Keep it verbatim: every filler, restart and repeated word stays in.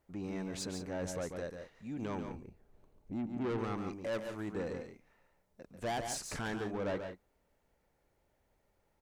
B. Anderson and guys like that, you know me. You, you're around me every day. That's kind of what I